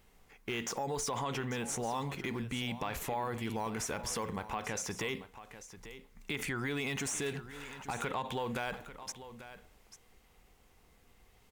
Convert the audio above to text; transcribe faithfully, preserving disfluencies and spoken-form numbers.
It's almost one hundred minutes long. It would be by far the longest episode of my podcast to date. If you're really interested, I could upload that